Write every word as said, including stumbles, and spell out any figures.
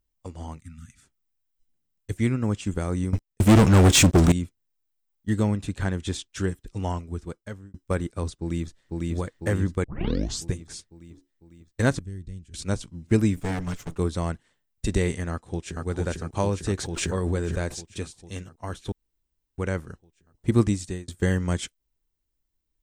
along in life. If you don't know what you value, if you don't know what you believe, you're going to kind of just drift along with what everybody else believes, believes what believes, everybody believes, thinks, believes, believes. And that's very dangerous. And that's really very much what goes on today in our culture, our whether culture, that's in politics culture, or whether culture, that's culture, just culture, in our soul, whatever. People these days very much